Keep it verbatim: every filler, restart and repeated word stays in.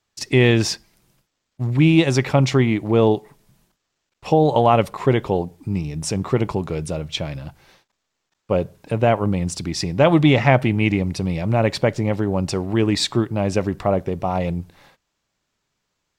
is we as a country will pull a lot of critical needs and critical goods out of China. But that remains to be seen. That would be a happy medium to me. I'm not expecting everyone to really scrutinize every product they buy and